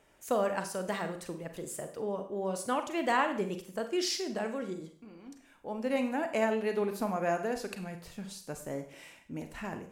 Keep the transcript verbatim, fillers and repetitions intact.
för alltså det här otroliga priset. Och, och snart är vi där och det är viktigt att vi skyddar vår hy. Mm. Och om det regnar eller är dåligt sommarväder så kan man ju trösta sig med ett härligt